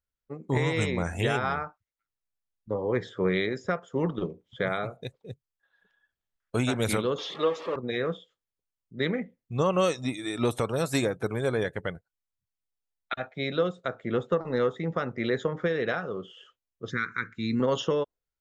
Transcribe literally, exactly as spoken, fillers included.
Oh, me Eh, imagino. ya, no, eso es absurdo. O sea, Oye, me aquí sor los, los torneos, dime, no, no, di di los torneos, diga, termínale ya, qué pena. aquí los, aquí los torneos infantiles son federados. O sea, aquí no son